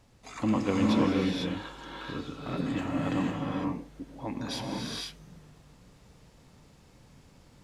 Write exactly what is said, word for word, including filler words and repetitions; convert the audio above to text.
I'm not going to lose it. I, you know, I don't want this one.